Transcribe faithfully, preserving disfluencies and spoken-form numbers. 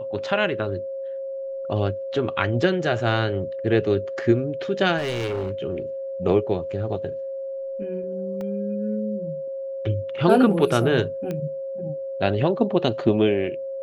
차라리 나는 어, 좀 안전자산, 그래도 금 투자에 좀 넣을 것 같긴 하거든. 음, 음, 나는 뭐 있어? 현금보다는, 응, 응. 나는 현금보단 금을